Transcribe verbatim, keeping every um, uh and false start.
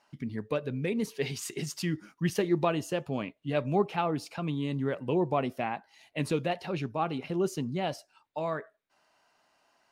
in here, but the maintenance phase is to reset your body's set point. You have more calories coming in, you're at lower body fat. And so that tells your body, hey, listen, yes, our